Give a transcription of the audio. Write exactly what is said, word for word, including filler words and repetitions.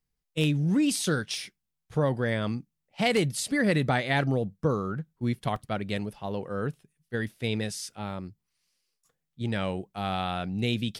a research program headed, spearheaded by Admiral Byrd, who we've talked about again with Hollow Earth, very famous, um, you know, uh, Navy